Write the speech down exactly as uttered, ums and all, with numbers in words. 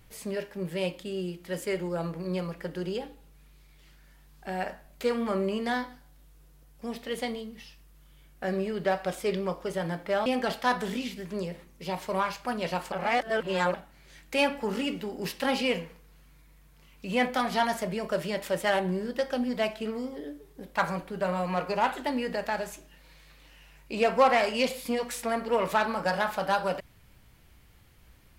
O senhor que me vem aqui trazer a minha mercadoria uh, tem uma menina com uns três aninhos. A miúda apareceu-lhe uma coisa na pele. Têm gastado rios de dinheiro. Já foram à Espanha, já foram a têm corrido o estrangeiro. E então já não sabiam o que haviam de fazer à miúda, que a miúda aquilo, estavam tudo amargurados da miúda estar assim. E agora este senhor que se lembrou levar uma garrafa de água